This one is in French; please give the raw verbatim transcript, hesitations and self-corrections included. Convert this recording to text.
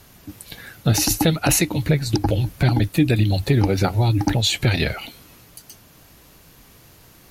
Un système assez complexe de pompes permettait d'alimenter le réservoir du plan supérieur.